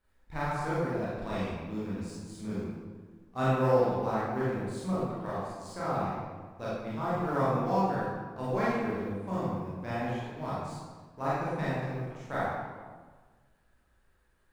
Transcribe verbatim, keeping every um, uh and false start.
passed over that plain, luminous and smooth, unrolled a black ribbon of smoke across the sky, left behind her on the water a white ribbon of foam that vanished at once, like the phantom of a trap.